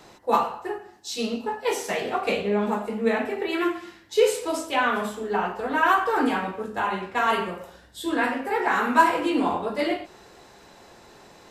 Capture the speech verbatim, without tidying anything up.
quattro, cinque e sei. Ok, ne abbiamo fatti due anche prima. Ci spostiamo sull'altro lato, andiamo a portare il carico sull'altra gamba e di nuovo delle